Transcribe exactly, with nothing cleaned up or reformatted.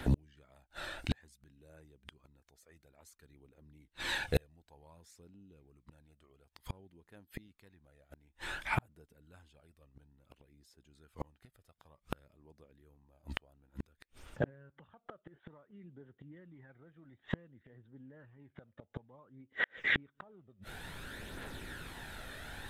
موجعة لحزب الله. يبدو أن التصعيد العسكري والأمني متواصل ولبنان يدعو للتفاوض، وكان في كلمة يعني حادة اللهجة أيضا من الرئيس جوزيف عون. كيف تقرأ الوضع اليوم أنطوان من عندك؟ تخطط إسرائيل باغتيالها الرجل الثاني في حزب الله هيثم طبطبائي في قلب